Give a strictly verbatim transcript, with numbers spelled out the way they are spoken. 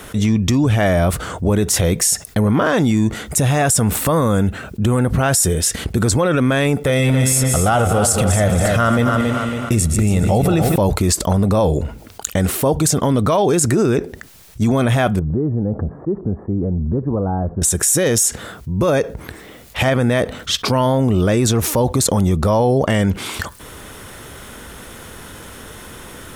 you do have what it takes, and remind you to have some fun during the process. Because one of the main things a lot of us can have in common is being overly focused on the goal. And focusing on the goal is good. You want to have the vision and consistency and visualize the success, but having that strong laser focus on your goal and